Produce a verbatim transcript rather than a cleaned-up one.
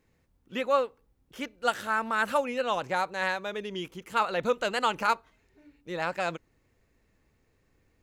เรียกว่าคิดราคามาเท่านี้ตลอดครับนะฮะไม่ไม่ได้มีคิดค่าอะไรเพิ่มเติมแน่นอนครับนี่แหละครับการ